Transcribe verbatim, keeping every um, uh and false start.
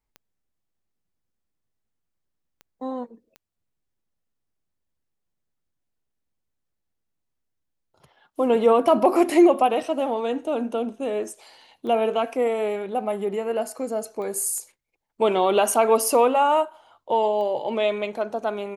Mm, Bueno, yo tampoco tengo pareja de momento, entonces la verdad que la mayoría de las cosas, pues, bueno, las hago sola o, o me, me encanta también